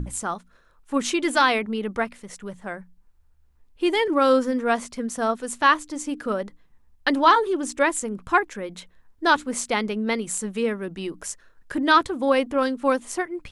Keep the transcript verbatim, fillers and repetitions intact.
myself, for she desired me to breakfast with her. He then rose and dressed himself as fast as he could, and while he was dressing, Partridge, notwithstanding many severe rebukes, could not avoid throwing forth certain